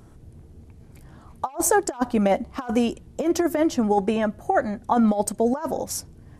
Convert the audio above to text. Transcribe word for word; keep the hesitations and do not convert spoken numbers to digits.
Also document how the intervention will be important on multiple levels.